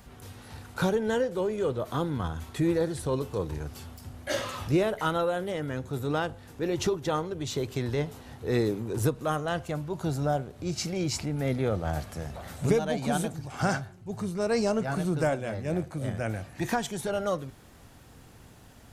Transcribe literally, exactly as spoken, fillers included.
Karınları doyuyordu ama tüyleri soluk oluyordu. Diğer analarını emen kuzular böyle çok canlı bir şekilde e, zıplarlarken bu kuzular içli içli meliyorlardı. Bunlara Ve bu, kuzu, yanık, heh, bu kuzulara yanık, yanık kuzu, kuzu derler. derler. Yanık kuzu evet. derler. Birkaç gün sonra ne oldu?